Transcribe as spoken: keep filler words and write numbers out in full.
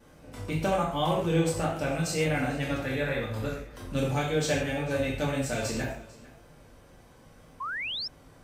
ഇത്തവണ ആറ് ഉദ്യോഗസ്ഥ തരണം ചെയ്യാനാണ് ഞങ്ങൾ തയ്യാറായി വന്നത്. നിർഭാഗ്യവശാൽ ഞങ്ങൾക്ക് അതിന് ഇത്തവണയും സാധിച്ചില്ല.